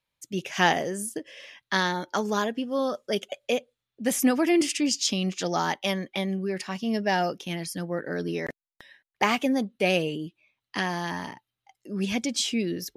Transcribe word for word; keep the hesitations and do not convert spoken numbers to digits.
because uh, a lot of people like it. The snowboard industry has changed a lot. And, and we were talking about Canada Snowboard earlier. Back in the day, uh, we had to choose